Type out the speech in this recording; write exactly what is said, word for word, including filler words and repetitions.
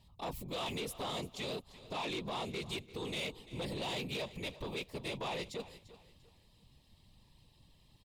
अफगानिस्तान च तालिबान दी जित्तू ने महिलाएं गी अपने भविक्ख दे बारे च